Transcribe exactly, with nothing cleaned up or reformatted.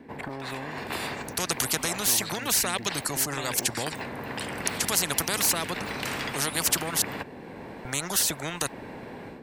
Toda, porque daí no segundo sábado que eu fui jogar futebol, tipo assim, no primeiro sábado eu joguei futebol no domingo, segunda,